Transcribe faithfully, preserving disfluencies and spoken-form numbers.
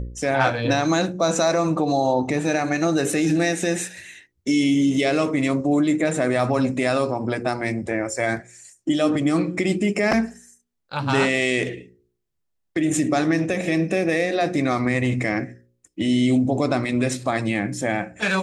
O sea, nada más pasaron como, ¿qué será? Menos de seis meses y ya la opinión pública se había volteado completamente. O sea, y la opinión crítica Ajá. de principalmente gente de Latinoamérica y un poco también de España. O sea, Pero